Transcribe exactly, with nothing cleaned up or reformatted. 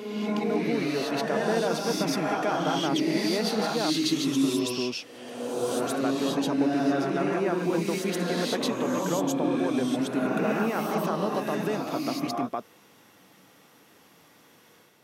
Το Κοινοβούλιο της Κατέρας με τα συνδικάτα να ασκούν πιέσεις για αύξηση στους μισθούς. Ο στρατιώτης από τη Νέα Ζηλανδία που εντοπίστηκε μεταξύ των νεκρών στον πόλεμο στην Ουκρανία πιθανότατα δεν θα ταφεί στην πατρίδα.